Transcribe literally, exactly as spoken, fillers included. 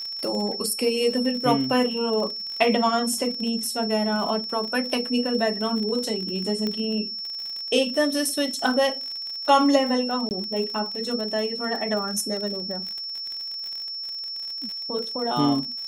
तो उसके लिए तो फिर प्रॉपर एडवांस टेक्निक्स वगैरह और प्रॉपर टेक्निकल बैकग्राउंड वो चाहिए। जैसे कि एकदम से स्विच अगर कम लेवल का हो, लाइक आपने जो बताया कि थोड़ा एडवांस लेवल हो गया, वो थोड़ा हम्म